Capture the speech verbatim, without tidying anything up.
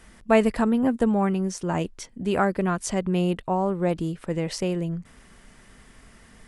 By the coming of the morning's light, the Argonauts had made all ready for their sailing.